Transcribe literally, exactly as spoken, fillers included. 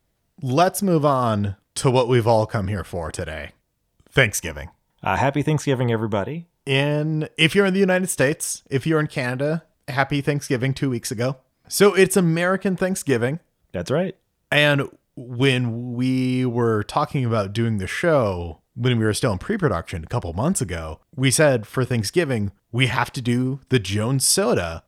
Let's move on to what we've all come here for today. Thanksgiving. Uh, happy Thanksgiving, everybody. In if you're in the United States, if you're in Canada, happy Thanksgiving two weeks ago. So it's American Thanksgiving. That's right. And when we were talking about doing the show, when we were still in pre-production a couple months ago, we said for Thanksgiving, we have to do the Jones Soda